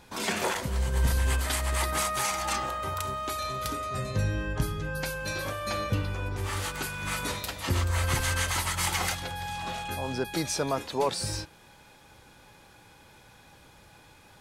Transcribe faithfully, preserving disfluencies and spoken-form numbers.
On the pizza mat worse.